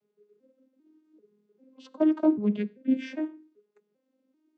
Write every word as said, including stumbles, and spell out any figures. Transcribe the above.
Сколько будет пищи?